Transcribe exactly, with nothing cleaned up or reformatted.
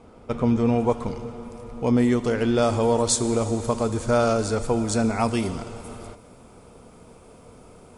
لكم ذنوبكم ومن يطع الله ورسوله فقد فاز فوزا عظيما.